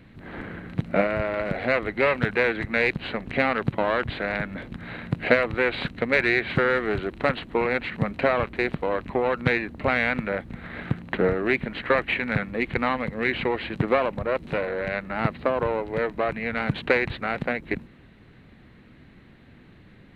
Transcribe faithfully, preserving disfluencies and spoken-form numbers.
uh, have the governor designate some counterparts and have this committee serve as a principal instrumentality for a coordinated plan to, to reconstruction and economic and resources development up there. And I've thought of everybody in the United States, and I think it